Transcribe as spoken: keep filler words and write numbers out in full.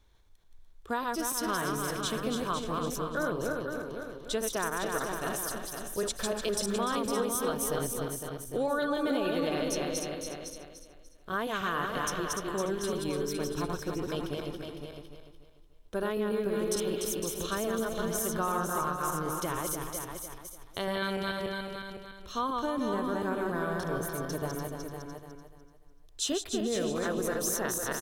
Practice times for chicken popping was early, just after breakfast, which cut into my voice lessons or eliminated it. I had a tape recorder to use when Papa couldn't make it. But I knew the tapes were piling up in a cigar box in his dad's, and Papa never got around to listening to them. Chick knew I was upset